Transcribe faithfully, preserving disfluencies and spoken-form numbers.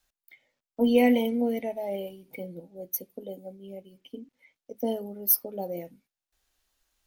Ohia lehengo erara egiten dugu etxeko legamioarekin eta egurrezko labean.